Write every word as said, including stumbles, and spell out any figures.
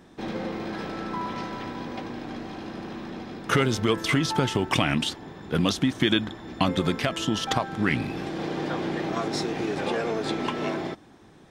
Kurt has built three special clamps that must be fitted onto the capsule's top ring. Obviously, be as gentle as you can.